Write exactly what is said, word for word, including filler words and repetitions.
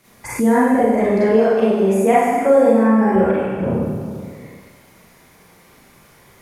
del territorio eclesiástico de Mangalore.